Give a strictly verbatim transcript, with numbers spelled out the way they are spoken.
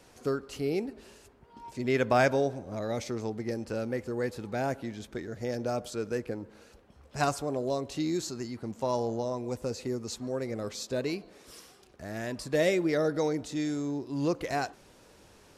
thirteen. If you need a Bible, our ushers will begin to make their way to the back. You just put your hand up so that they can pass one along to you so that you can follow along with us here this morning in our study. And today we are going to look at